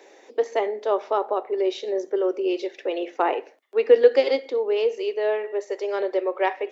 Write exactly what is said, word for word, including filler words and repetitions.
percent of our population is below the age of twenty-five. We could look at it two ways. Either we're sitting on a demographic